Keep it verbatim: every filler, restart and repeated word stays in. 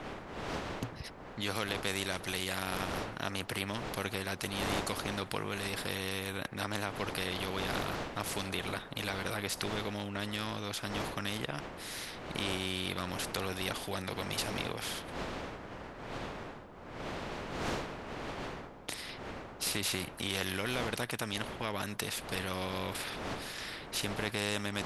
Yo le pedí la Play a, a mi primo porque la tenía ahí cogiendo polvo y le dije, dámela porque yo voy a, a fundirla. Y la verdad que estuve como un año o dos años con ella y vamos, todos los días jugando con mis amigos. Sí, sí, y el LOL la verdad que también jugaba antes, pero uf, siempre que me metía